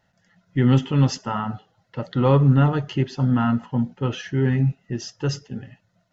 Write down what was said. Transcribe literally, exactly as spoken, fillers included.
You must understand that love never keeps a man from pursuing his destiny.